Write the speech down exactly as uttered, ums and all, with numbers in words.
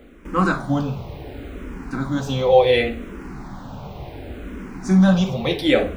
นอกจากคุณจะไปคุยกับ ซี อี โอ เองซึ่งเรื่องนี้ผมไม่เกี่ยว